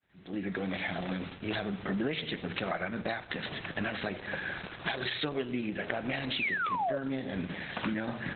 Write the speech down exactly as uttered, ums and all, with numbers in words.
believe in going to hell and you have a, a relationship with God. I'm a Baptist. And I was like, I was so relieved. I thought, man, she could confirm it. And, you know,